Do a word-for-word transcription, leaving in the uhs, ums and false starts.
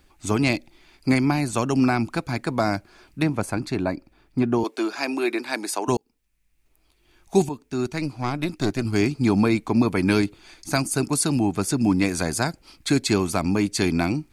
Gió nhẹ, ngày mai gió Đông Nam cấp hai, cấp ba, đêm và sáng trời lạnh, nhiệt độ từ hai mươi đến hai mươi sáu độ. Khu vực từ Thanh Hóa đến Thừa Thiên Huế nhiều mây, có mưa vài nơi, sáng sớm có sương mù và sương mù nhẹ rải rác, trưa chiều giảm mây trời nắng,